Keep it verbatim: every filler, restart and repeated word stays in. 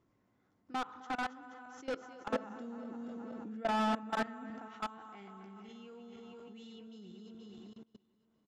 Mark Chan, Syed Abdulrahman Taha, and Liew Wee Mee.